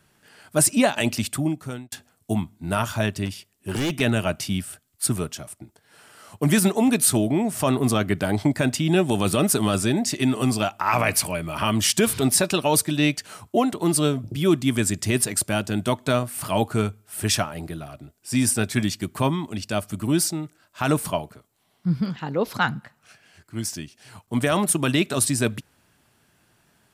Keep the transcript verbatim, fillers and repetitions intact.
Was ihr eigentlich tun könnt, um nachhaltig, regenerativ zu wirtschaften. Und wir sind umgezogen von unserer Gedankenkantine, wo wir sonst immer sind, in unsere Arbeitsräume, haben Stift und Zettel rausgelegt und unsere Biodiversitätsexpertin Doktor Frauke Fischer eingeladen. Sie ist natürlich gekommen und ich darf begrüßen. Hallo Frauke. Hallo Frank. Grüß dich. Und wir haben uns überlegt, aus dieser